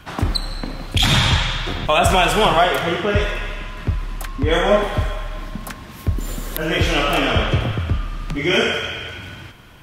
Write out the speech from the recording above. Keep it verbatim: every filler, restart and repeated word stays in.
Oh, that's minus one, right? How you play it? You air ball? Let's make sure I'm not playing that way. You good?